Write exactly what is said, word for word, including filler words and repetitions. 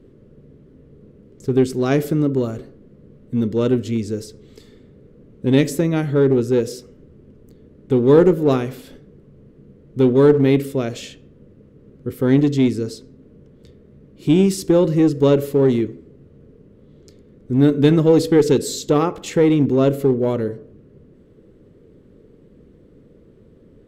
So there's life in the blood, in the blood of Jesus. The next thing I heard was this: the word of life, the word made flesh, referring to Jesus, he spilled his blood for you. And then the Holy Spirit said, stop trading blood for water.